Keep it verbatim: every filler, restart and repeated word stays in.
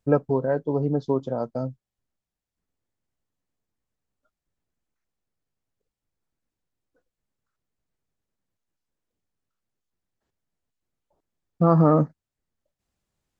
Fill up हो रहा है, तो वही मैं सोच रहा था। हाँ हाँ।